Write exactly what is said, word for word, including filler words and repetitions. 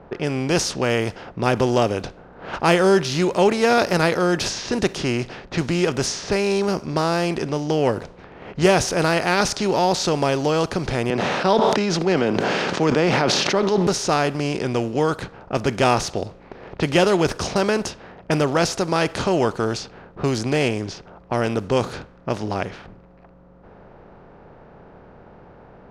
in this way, my beloved. I urge Euodia and I urge Syntyche to be of the same mind in the Lord. Yes, and I ask you also, my loyal companion, help these women, for they have struggled beside me in the work of the gospel, together with Clement and the rest of my co-workers, whose names are in the book of life.